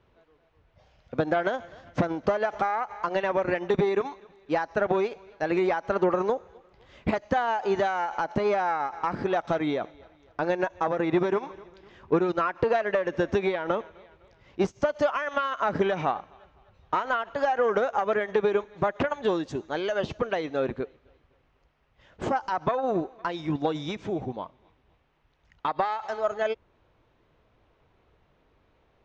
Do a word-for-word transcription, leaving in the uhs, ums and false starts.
അപ്പൊ എന്താണ്? ഫന്തലഖ, അങ്ങനെ അവർ രണ്ടുപേരും യാത്ര പോയി, അല്ലെങ്കിൽ യാത്ര തുടർന്നു. ഹത്താ ഇദാ അതയാ അഹ്ല ഖറിയ, അങ്ങനെ അവർ ഇരുവരും ഒരു നാട്ടുകാരുടെ അടുത്ത് എത്തുകയാണ്. ഇസ്തത്അമ അഹ്ലഹ, ആ നാട്ടുകാരോട് അവർ രണ്ടുപേരും ഭക്ഷണം ചോദിച്ചു. നല്ല വിശപ്പുണ്ടായിരുന്നു അവർക്ക്. ഫഅബൗ അയ്യുളയ്യിഫുഹുമ, അബ എന്ന് പറഞ്ഞാൽ